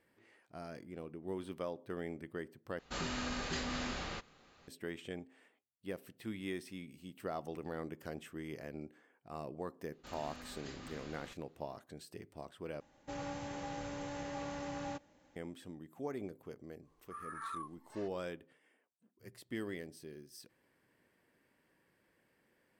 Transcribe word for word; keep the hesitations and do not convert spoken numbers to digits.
Uh, you know, the Roosevelt during the Great Depression administration. Yeah, for two years he, he traveled around the country and uh, worked at parks and, you know, national parks and state parks, whatever. Him some recording equipment for him to record experiences.